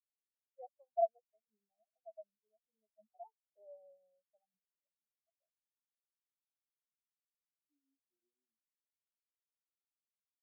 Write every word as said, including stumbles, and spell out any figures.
¿Quieres comprar los tres mil, no? O sea, ¿también quieres ir de compras o solamente quieres ir de compras?